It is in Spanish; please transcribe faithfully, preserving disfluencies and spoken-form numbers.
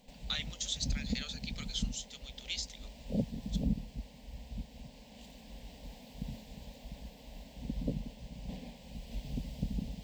hay muchos extranjeros aquí porque es un sitio muy turístico.